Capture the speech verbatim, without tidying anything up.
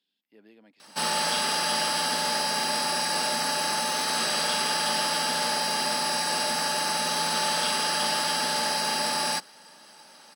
Jeg ved ikke, om man kan sige.